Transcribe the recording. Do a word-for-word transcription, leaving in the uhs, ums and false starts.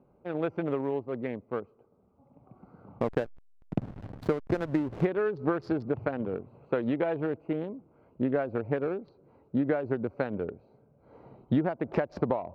and listen to the rules of the game first. Okay. So it's going to be hitters versus defenders. So you guys are a team. You guys are hitters. You guys are defenders. You have to catch the ball.